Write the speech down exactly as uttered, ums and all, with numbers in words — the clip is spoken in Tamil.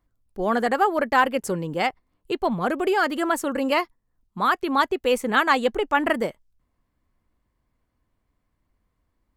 போன தடவ ஒரு டார்கெட் சொன்னீங்க, இப்போ மறுபடியும் அதிகமா சொல்றீங்க. மாத்தி மாத்தி பேசினா நான் எப்படி பண்றது?